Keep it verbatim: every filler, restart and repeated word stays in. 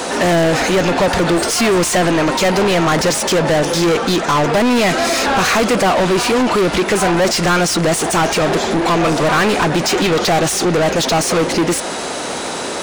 jednu koprodukciju Severne Makedonije, Mađarske, Belgije i Albanije. Pa hajde da ovaj film koji je prikazan već danas u deset sati ovdje u Kombank dvorani, a bit će i večeras u devetnaest časova i trideset